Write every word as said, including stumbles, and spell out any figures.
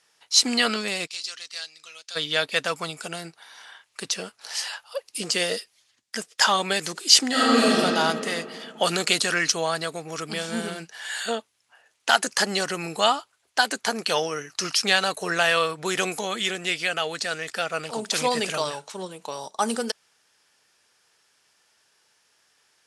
십 년 후의 계절에 대한 걸 갖다가 이야기하다 보니까는 그쵸. 어 인제 그 다음에 누구 십 년 후가 나한테 "어느 계절을 좋아하냐."고 물으면은 "따뜻한 여름과 따뜻한 겨울 둘 중에 하나 골라요." 뭐 이런 거 이런 얘기가 나오지 않을까라는 어 걱정이 되더라고요. 그러니까요, 그러니까요. 아니 근데